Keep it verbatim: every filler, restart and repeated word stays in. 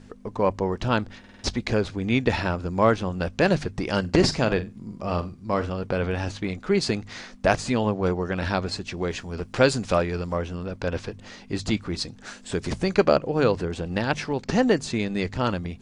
go up over time. It's because we need to have the marginal net benefit, the undiscounted um, marginal net benefit has to be increasing. That's the only way we're going to have a situation where the present value of the marginal net benefit is decreasing. So if you think about oil, there's a natural tendency in the economy